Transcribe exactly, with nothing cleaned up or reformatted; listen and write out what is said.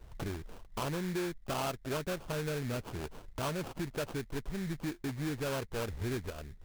আনন্দে তার quarter final ম্যাচে কামস্কির কাছে প্রথম দিকে এগিয়ে যাওয়ার পর হেরে যান।